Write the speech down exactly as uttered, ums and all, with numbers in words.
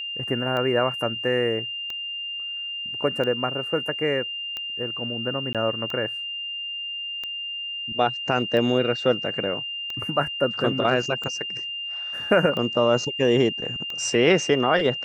es, tiene la vida bastante, cónchale, más resuelta que el común denominador, ¿no crees? Bastante muy resuelta, creo. Bastante Con muy todas esas resuelta. cosas que, con todo eso que dijiste. Sí, sí, no, y está